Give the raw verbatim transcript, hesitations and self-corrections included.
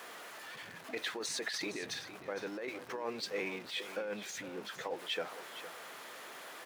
It was succeeded by the Late Bronze Age Urnfield culture.